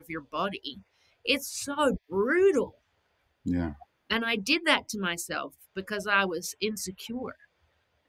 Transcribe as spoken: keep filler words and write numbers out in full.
of your body. It's so brutal. Yeah. And I did that to myself because I was insecure.